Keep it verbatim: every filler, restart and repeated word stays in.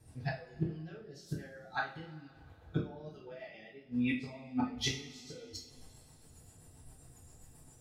Okay. You'll notice there I didn't go all the way. I didn't use all my juice to